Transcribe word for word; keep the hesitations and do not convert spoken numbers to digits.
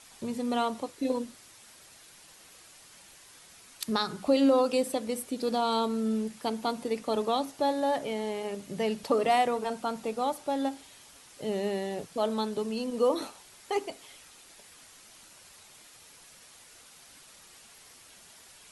Mi sembrava un po' più... Ma quello che si è vestito da mm, cantante del coro gospel, eh, del torero cantante gospel, eh, Colman Domingo,